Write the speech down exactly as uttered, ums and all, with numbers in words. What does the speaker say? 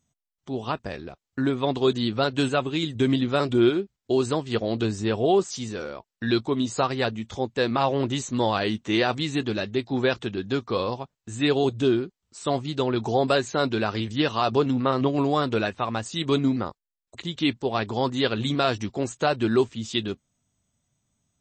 Pour rappel, le vendredi vingt-deux avril deux mille vingt-deux, aux environs de zéro six heures, le commissariat du trentième arrondissement a été avisé de la découverte de deux corps, zéro deux, sans vie dans le grand bassin de la rivière à Bonoumain non loin de la pharmacie Bonoumain. Cliquez pour agrandir l'image du constat de l'officier de